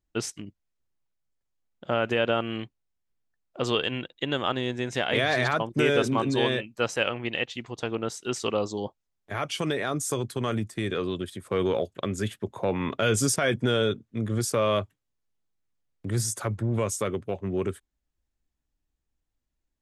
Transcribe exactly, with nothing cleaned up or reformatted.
Listen, äh, der dann, also in, in einem Anime, in dem es ja eigentlich nicht darum geht, dass man so, ein, dass er irgendwie ein edgy Protagonist ist oder so. Er hat schon eine ernstere Tonalität, also durch die Folge auch an sich bekommen. Also es ist halt eine, ein gewisser, ein gewisses Tabu, was da gebrochen wurde.